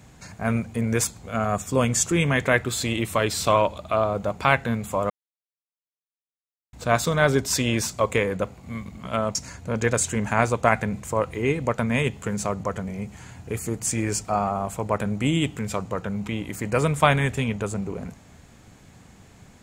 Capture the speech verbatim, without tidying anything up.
And in this uh, flowing stream, I try to see if I saw uh, the pattern for. So as soon as it sees, okay, the, uh, the data stream has a pattern for A, button A, it prints out button A. If it sees uh, for button B, it prints out button B. If it doesn't find anything, it doesn't do anything.